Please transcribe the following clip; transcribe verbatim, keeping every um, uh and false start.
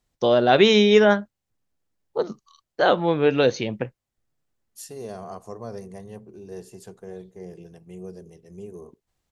toda la vida. Pues, vamos a ver lo de siempre. Sí, a, a forma de engaño les hizo creer que el enemigo de mi enemigo.